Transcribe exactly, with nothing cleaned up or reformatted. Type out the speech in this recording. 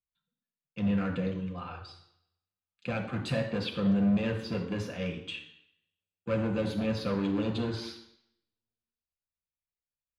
and in our daily lives. God, protect us from the myths of this age, whether those myths are religious,